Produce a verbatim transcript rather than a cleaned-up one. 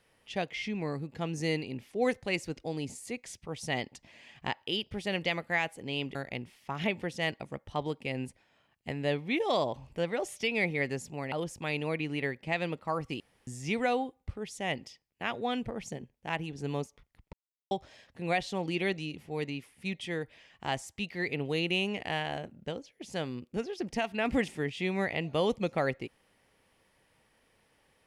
Chuck Schumer, who comes in in fourth place with only six percent. Uh, eight percent of Democrats named her and five percent of Republicans. And the real, the real stinger here this morning, House Minority Leader Kevin McCarthy, zero percent. Not one person thought he was the most congressional leader the for the future uh, speaker in waiting. Uh, those are some those are some tough numbers for Schumer and both McCarthy.